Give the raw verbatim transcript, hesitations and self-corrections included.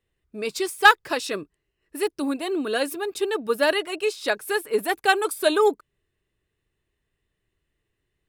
مےٚ چھ سخ خشم ز تہنٛدین ملٲزمن چھنہٕ بزرگ أکس شخصس عزت کرنک سلوک۔